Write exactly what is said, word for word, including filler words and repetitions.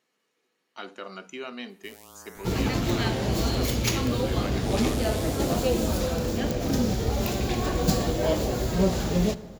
Alternativamente, se podría...